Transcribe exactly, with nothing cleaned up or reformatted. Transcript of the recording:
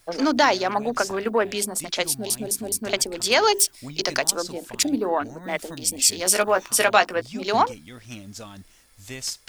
Ну да, я могу как бы любой бизнес начать с нуля, с нуля, с нуля, с нуля, начать его делать, и такая типа, блин, хочу миллион вот на этом бизнесе. Я заработ- зарабатываю этот миллион,